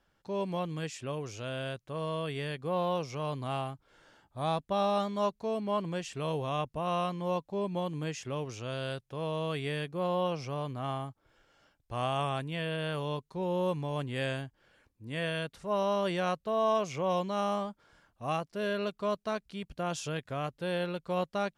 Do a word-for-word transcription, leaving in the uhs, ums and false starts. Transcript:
Kumon myślał, że to jego żona, a Pan o kumon myślał, a Pan o kumon myślał, że to jego żona. Panie o kumonie, nie twoja to żona, a tylko taki ptaszek, a tylko taki